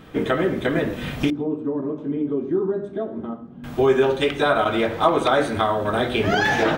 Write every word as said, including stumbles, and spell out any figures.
Come in, come in. He closed the door and looked at me and goes, "You're Red Skelton, huh?" Boy, they'll take that out of you. I was Eisenhower when I came to the show.